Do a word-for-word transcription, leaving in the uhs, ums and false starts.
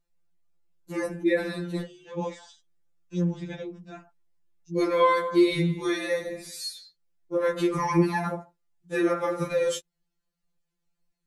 Bueno, aquí pues, por aquí vamos a mirar de la parte de los